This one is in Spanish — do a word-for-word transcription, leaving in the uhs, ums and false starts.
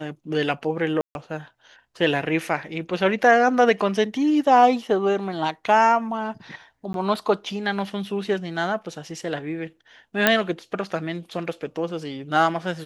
de, de la pobre Lola, o sea, se la rifa. Y pues ahorita anda de consentida y se duerme en la cama. Como no es cochina, no son sucias ni nada, pues así se la viven. Me imagino que tus perros también son respetuosos y nada más hacen